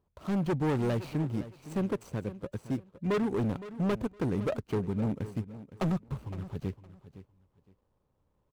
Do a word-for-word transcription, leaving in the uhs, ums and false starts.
ꯊꯥꯟꯖꯚꯨꯔ ꯂꯥꯏꯁꯪꯒꯤ ꯁꯦꯝꯒꯠ-ꯁꯥꯒꯠꯄ ꯑꯁꯤ ꯃꯔꯨꯑꯣꯏꯅ ꯃꯊꯛꯇ ꯂꯩꯕ ꯑꯆꯧꯕ ꯅꯨꯡ ꯑꯁꯤ ꯑꯉꯛꯄ ꯐꯪꯅ ꯐꯖꯩ꯫